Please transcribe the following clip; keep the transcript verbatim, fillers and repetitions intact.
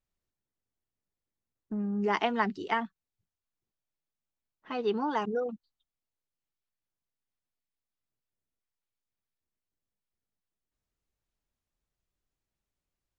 Ừ, là em làm chị ăn hay chị muốn làm luôn?